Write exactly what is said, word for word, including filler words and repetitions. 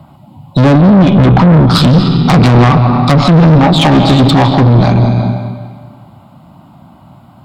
La ligne de Commentry à Gama passe également sur le territoire communal.